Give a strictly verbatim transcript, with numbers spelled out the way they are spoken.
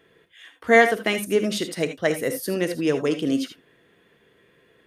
Prayers of thanksgiving should take place as soon as we awaken each